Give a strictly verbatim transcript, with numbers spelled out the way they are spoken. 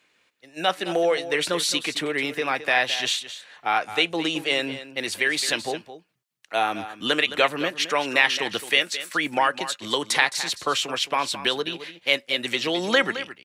Nothing, Nothing more. more. There's no There's secret no to it or anything like that. It's just uh, they believe in, and it's very simple. Um, um, limited, limited government, strong, strong national defense, defense, free markets, low taxes, personal responsibility, and individual liberty.